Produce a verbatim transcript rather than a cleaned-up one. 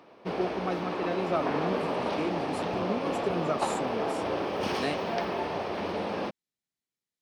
Um pouco mais materializado. Muitos dos games você tem muitas transações, né?